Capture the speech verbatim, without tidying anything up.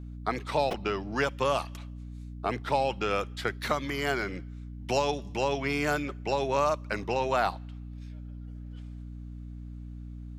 I'm called to rip up. I'm called to, to come in and blow, blow in, blow up, and blow out.